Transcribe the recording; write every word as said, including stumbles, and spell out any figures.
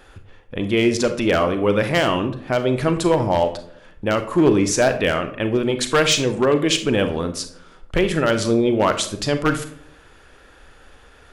and gazed up the alley where the hound, having come to a halt, now coolly sat down and with an expression of roguish benevolence patronizingly watched the tempered